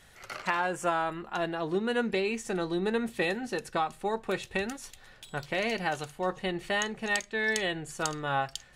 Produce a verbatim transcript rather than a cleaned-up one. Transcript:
Has um, an aluminum base and aluminum fins. It's got four push pins. Okay, it has a four pin fan connector and some uh,